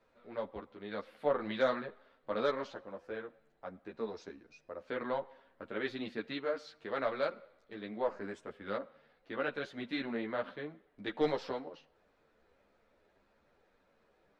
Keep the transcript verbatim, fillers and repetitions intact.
una oportunidad formidable para darnos a conocer ante todos ellos, para hacerlo a través de iniciativas que van a hablar el lenguaje de esta ciudad, que van a transmitir una imagen de cómo somos,